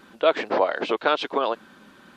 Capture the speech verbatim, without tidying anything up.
induction fire. So consequently,